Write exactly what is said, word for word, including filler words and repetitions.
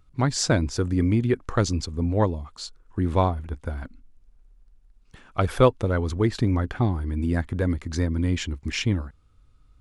My sense of the immediate presence of the Morlocks revived at that. I felt that I was wasting my time in the academic examination of machinery.